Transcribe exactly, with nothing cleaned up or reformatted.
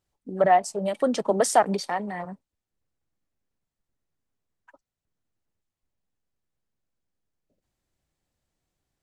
Berhasilnya pun cukup besar di sana.